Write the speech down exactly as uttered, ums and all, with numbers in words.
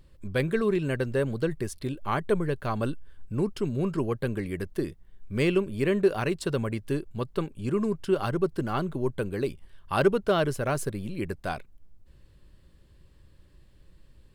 பெங்களூரில் நடந்த முதல் டெஸ்டில் ஆட்டமிழக்காமல் நூற்று மூன்று ஓட்டங்கள் எடுத்து, மேலும் இரண்டு அரைச் சதம் அடித்து மொத்தம் இருநூற்று அறுபத்து நான்கு ஓட்டங்களை அறுபத்து ஆறு சராசரியில் எடுத்தார்.